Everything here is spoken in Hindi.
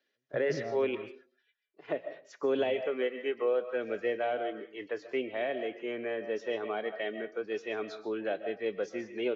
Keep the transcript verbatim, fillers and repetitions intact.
अरे यार स्कूल दोस्त। स्कूल लाइफ तो मेरी भी बहुत मज़ेदार और इंटरेस्टिंग है, लेकिन जैसे हमारे टाइम में तो जैसे हम स्कूल जाते थे, बसेस नहीं